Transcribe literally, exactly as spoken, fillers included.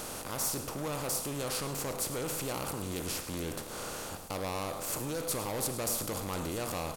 erste Tour hast du ja schon vor zwölf Jahren hier gespielt. Aber früher zu Hause warst du doch mal Lehrer.